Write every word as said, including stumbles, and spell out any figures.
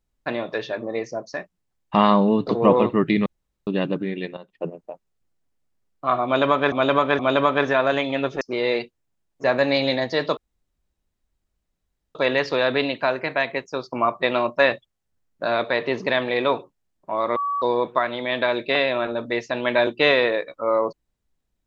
खाने होते हैं शायद मेरे हिसाब से। हाँ वो तो तो प्रॉपर वो प्रोटीन हो तो ज्यादा भी नहीं लेना अच्छा रहता। हाँ हाँ, मतलब अगर मतलब अगर मतलब अगर ज्यादा लेंगे तो फिर ये ज्यादा नहीं लेना चाहिए। तो पहले सोयाबीन निकाल के पैकेट से उसको माप लेना होता है। पैंतीस ग्राम ले लो और उसको पानी में डाल के मतलब बेसन में डाल के